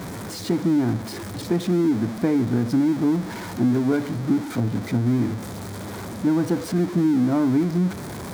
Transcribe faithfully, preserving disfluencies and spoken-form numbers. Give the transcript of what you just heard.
It's checking out, especially the page where it's enabled and the work is good for your career. There was absolutely no reason